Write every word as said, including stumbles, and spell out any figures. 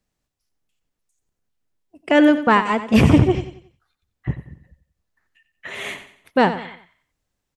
ก็ลูกบาสแบบ